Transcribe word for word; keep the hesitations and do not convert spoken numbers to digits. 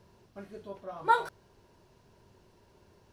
มันคือตัวปลอม